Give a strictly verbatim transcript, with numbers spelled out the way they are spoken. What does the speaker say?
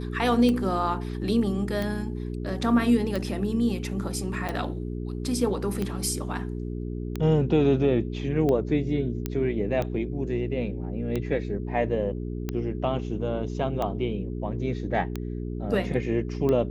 还有那个黎明跟呃张曼玉的那个《甜蜜蜜》，陈可辛拍的，我这些我都非常喜欢。嗯，对对对，其实我最近就是也在回顾这些电影嘛，因为确实拍的就是当时的香港电影黄金时代，呃，对，确实出了